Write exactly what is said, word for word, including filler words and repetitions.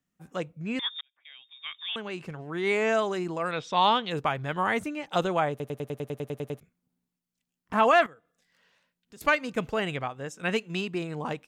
like music. The only way you can really learn a song is by memorizing it. Otherwise, however, despite me complaining about this, and I think me being like